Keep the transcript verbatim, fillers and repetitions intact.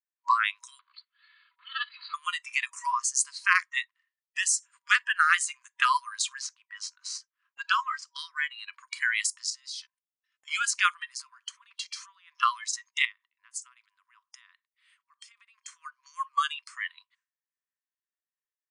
buying gold. What I wanted to get across is the fact that this weaponizing the dollar is risky business. The dollar is already in a precarious position. The U S government is over twenty-two trillion dollars in debt, and that's not even the real debt. We're pivoting toward more money printing.